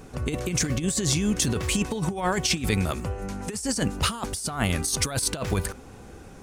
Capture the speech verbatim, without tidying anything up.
It introduces you to the people who are achieving them. This isn't pop science dressed up with